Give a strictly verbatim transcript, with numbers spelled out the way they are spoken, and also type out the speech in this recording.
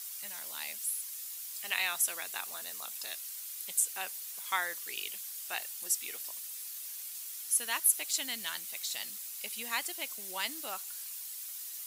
in our lives. And I also read that one and loved it. It's a hard read, but was beautiful. So that's fiction and nonfiction. If you had to pick one book